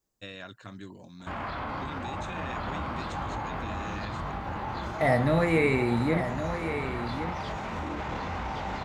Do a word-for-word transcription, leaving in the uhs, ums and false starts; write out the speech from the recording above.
e al cambio gomme. Voi invece, voi invece cosa avete fatto? Eh, noi ieri, eh, noi ieri